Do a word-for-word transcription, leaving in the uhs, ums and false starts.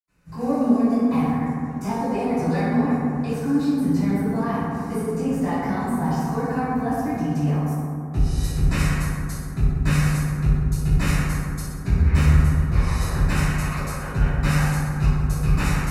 Core more than ever. Tap the banner to learn more. Exclusions and terms apply. Visit Digs.com slash scorecard plus for details.